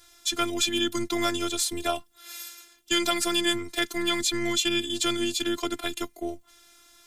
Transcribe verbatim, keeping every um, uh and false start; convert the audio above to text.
시간 오십일 분 동안 이어졌습니다. 윤 당선인은 대통령 집무실 이전 의지를 거듭 밝혔고